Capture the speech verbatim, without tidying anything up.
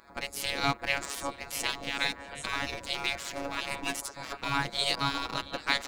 приобрел пенсионеры, люди, имеющие инвалидность, и отдыхать